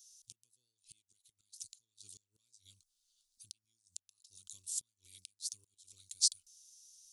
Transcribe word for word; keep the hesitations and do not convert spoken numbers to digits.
But above all, he had recognised the colours of Earl Risingham, and he knew that the battle had gone finally against the Rose of Lancaster.